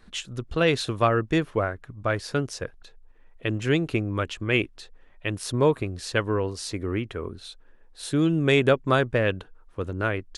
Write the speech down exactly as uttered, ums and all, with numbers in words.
the place of our bivouac by sunset, and drinking much mate, and smoking several cigaritos, soon made up my bed for the night.